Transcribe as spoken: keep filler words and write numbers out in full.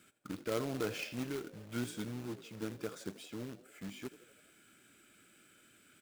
Le talon d'Achille de ce nouveau type d'interception fut surtout